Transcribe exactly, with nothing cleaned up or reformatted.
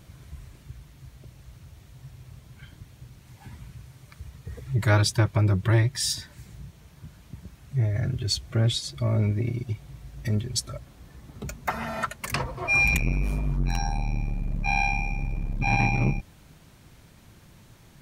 You gotta step on the brakes and just press on the engine start. There you go.